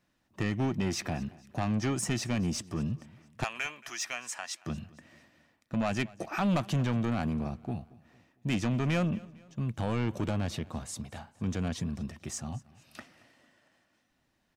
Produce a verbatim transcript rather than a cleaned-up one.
대구 네 시간, 광주 세 시간 이십 분, 강릉 두 시간 사십 분. 뭐 아직 꽉 막힌 정도는 아닌 것 같고, 근데 이 정도면 좀 덜 고단하실 것 같습니다. 운전하시는 분들께서.